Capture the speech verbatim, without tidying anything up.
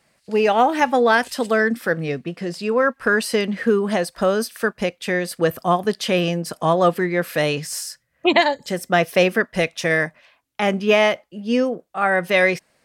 We all have a lot to learn from you because you are a person who has posed for pictures with all the chains all over your face, yes. which is my favorite picture. And yet you are a very